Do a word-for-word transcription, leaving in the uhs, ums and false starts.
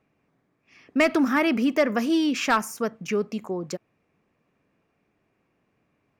मैं तुम्हारे भीतर वही शाश्वत ज्योति को